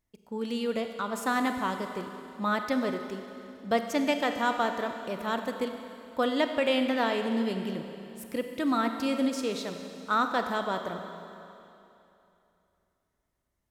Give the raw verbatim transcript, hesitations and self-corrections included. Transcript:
കൂലിയുടെ അവസാന ഭാഗത്തിൽ മാറ്റം വരുത്തി ബച്ചൻ്റെ കഥാപാത്രം യഥാർത്ഥത്തിൽ കൊല്ലപ്പെടേണ്ടതായിരുന്നുവെങ്കിലും സ്ക്രിപ്റ്റ് മാറ്റിയതിനു ശേഷം ആ കഥാപാത്രം